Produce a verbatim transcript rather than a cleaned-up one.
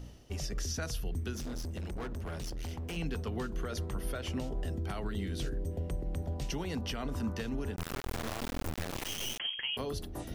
a successful business in WordPress aimed at the WordPress professional and power user. Join Jonathan Denwood and host